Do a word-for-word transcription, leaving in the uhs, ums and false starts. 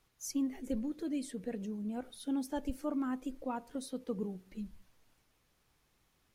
Sin dal debutto dei Super Junior sono stati formati quattro sottogruppi.